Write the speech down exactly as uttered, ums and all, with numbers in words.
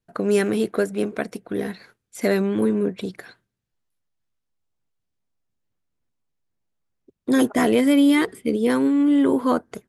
La comida de México es bien particular. Se ve muy, muy rica. No, Italia sería, sería un lujote.